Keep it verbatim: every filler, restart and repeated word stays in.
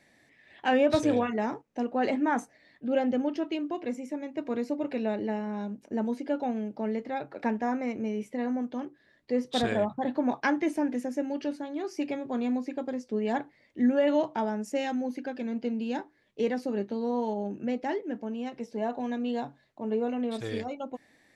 A mí me pasa Sí, igual, ¿ah? Tal cual. Es más, durante mucho tiempo, precisamente por eso, porque la, la, la música con, con letra cantada me, me distrae un montón. Entonces, para sí, trabajar es como antes, antes, hace muchos años, sí que me ponía música para estudiar. Luego avancé a música que no entendía. Era sobre todo metal. Me ponía, que estudiaba con una amiga cuando iba a la universidad sí. y no